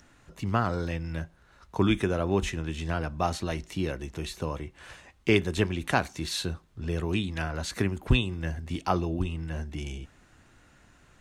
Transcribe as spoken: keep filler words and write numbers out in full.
Tim Allen, colui che dà la voce in originale a Buzz Lightyear di Toy Story, e da Jamie Lee Curtis, l'eroina, la Scream Queen di Halloween di